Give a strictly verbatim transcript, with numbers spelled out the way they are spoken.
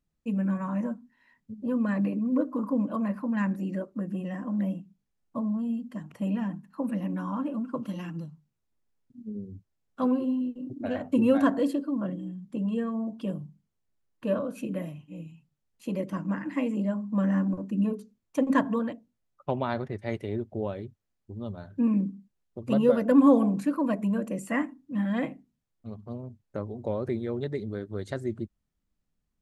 thì mà nó nói rồi. Nhưng mà đến bước cuối cùng ông này không làm gì được, bởi vì là ông này ông ấy cảm thấy là không phải là nó thì ông không thể làm được. Ừ. Ông ấy là tình yêu thật đấy chứ không phải là tình yêu kiểu kiểu chỉ để chỉ để thỏa mãn hay gì đâu, mà là một tình yêu chân thật luôn đấy. Không ai có thể thay thế được cô ấy, đúng rồi mà. Ừ. Tình yêu về tâm hồn chứ không phải tình yêu thể xác đấy. Ừ, tớ cũng có tình yêu nhất định với với ChatGPT.